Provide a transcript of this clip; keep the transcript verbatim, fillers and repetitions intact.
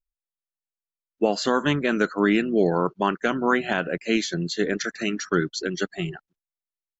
While serving in the Korean War, Montgomery had occasion to entertain troops in Japan.